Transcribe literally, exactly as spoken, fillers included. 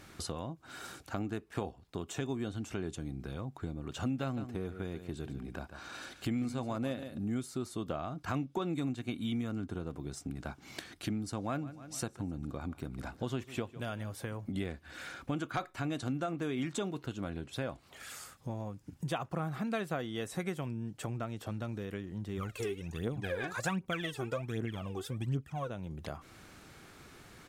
그래서 당대표 또 최고위원 선출할 예정인데요. 그야말로 전당대회 계절입니다. 김성환의 뉴스 소다 당권 경쟁의 이면을 들여다보겠습니다. 김성환 시사평론가와 함께합니다. 어서 오십시오. 네, 안녕하세요. 예, 먼저 각 당의 전당대회 일정부터 좀 알려주세요. 어, 이제 앞으로 한 한 달 사이에 세 개 정당이 전당대회를 이제 열 계획인데요. 네. 가장 빨리 전당대회를 여는 곳은 민주평화당입니다.